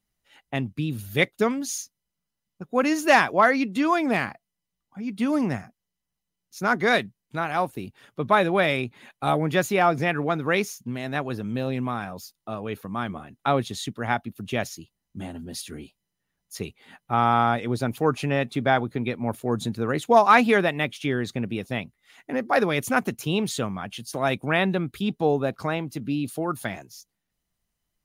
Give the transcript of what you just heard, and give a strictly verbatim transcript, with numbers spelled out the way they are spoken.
and be victims? Like, what is that? Why are you doing that? Why are you doing that? It's not good. It's not healthy. But by the way, uh, when Jesse Alexander won the race, man, that was a million miles away from my mind. I was just super happy for Jesse. Man of mystery. Let's see. Uh, it was unfortunate. Too bad we couldn't get more Fords into the race. Well, I hear that next year is going to be a thing. And it, by the way, it's not the team so much. It's like random people that claim to be Ford fans.